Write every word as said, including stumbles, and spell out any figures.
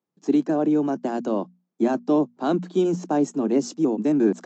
移り変わりを待った後、やっとパンプキンスパイスのレシピを全部使